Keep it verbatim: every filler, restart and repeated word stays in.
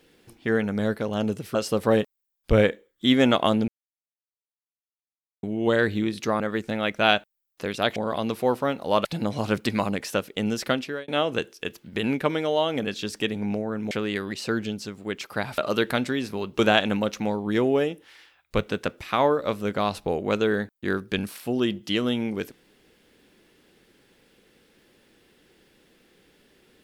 here in America, land of the free stuff, right? But even on the where he was drawn, everything like that, there's actually more on the forefront. A lot of and a lot of demonic stuff in this country right now that it's been coming along, and it's just getting more and more actually a resurgence of witchcraft. Other countries will do that in a much more real way, but that the power of the gospel, whether you've been fully dealing with